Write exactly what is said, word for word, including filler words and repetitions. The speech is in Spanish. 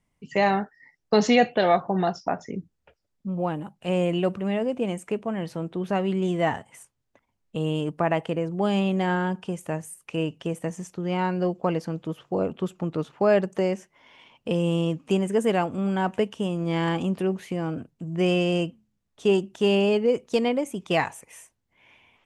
y sea, consiga trabajo más fácil. Bueno, eh, lo primero que tienes que poner son tus habilidades. Eh, para qué eres buena, qué estás, qué, qué estás estudiando, cuáles son tus, fuer- tus puntos fuertes. Eh, tienes que hacer a- una pequeña introducción de qué, qué eres- quién eres y qué haces.